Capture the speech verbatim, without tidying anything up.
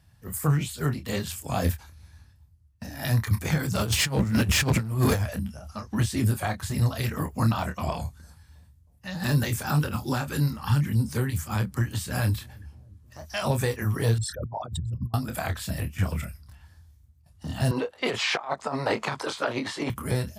the first thirty days of life and compare those children to children who had uh, received the vaccine later or not at all. And they found an eleven thirty-five percent elevated risk of autism among the vaccinated children. And it shocked them. They kept the study secret,